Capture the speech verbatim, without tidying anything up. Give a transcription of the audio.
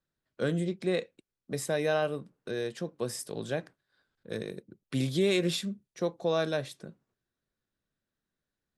Öncelikle mesela yararı e, çok basit olacak. E, Bilgiye erişim çok kolaylaştı.